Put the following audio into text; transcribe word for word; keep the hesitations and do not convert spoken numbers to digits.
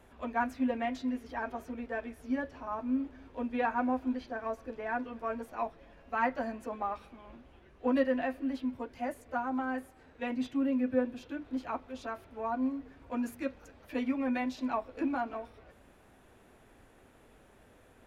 und ganz viele Menschen, die sich einfach solidarisiert haben. Und wir haben hoffentlich daraus gelernt und wollen es auch weiterhin so machen. Ohne den öffentlichen Protest damals wären die Studiengebühren bestimmt nicht abgeschafft worden. Und es gibt für junge Menschen auch immer noch